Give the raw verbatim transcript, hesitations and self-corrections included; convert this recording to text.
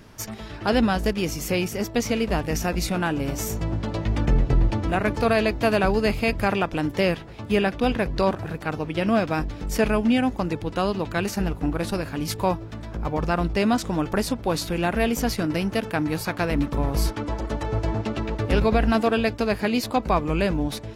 además de dieciséis especialidades adicionales. La rectora electa de la U D G, Carla Planter, y el actual rector, Ricardo Villanueva, se reunieron con diputados locales en el Congreso de Jalisco. Abordaron temas como el presupuesto y la realización de intercambios académicos. El gobernador electo de Jalisco, Pablo Lemos,